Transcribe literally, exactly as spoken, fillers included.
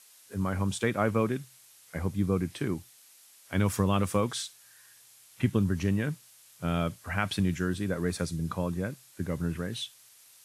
in my home state. I voted. I hope you voted too. I know for a lot of folks, people in Virginia, uh, perhaps in New Jersey, that race hasn't been called yet, the governor's race.